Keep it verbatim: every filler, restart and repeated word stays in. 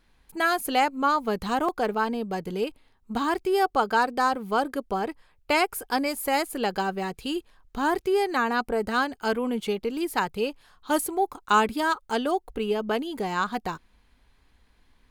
ના સ્લેબમાં વધારો કરવાને બદલે ભારતીય પગારદાર વર્ગ પર ટેક્સ અને સેસ લગાવ્યાથી ભારતીય નાણાપ્રધાન અરુણ જેટલી સાથે હસમુખ આઢિયા અલોકપ્રિય બની ગયા હતા.